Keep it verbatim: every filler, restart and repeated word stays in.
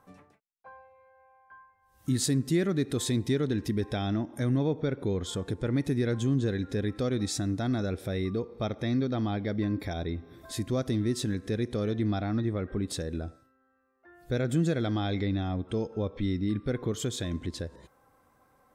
Il sentiero, detto Sentiero del Tibetano, è un nuovo percorso che permette di raggiungere il territorio di Sant'Anna d'Alfaedo partendo da Malga Biancari, situata invece nel territorio di Marano di Valpolicella. Per raggiungere la Malga in auto o a piedi il percorso è semplice.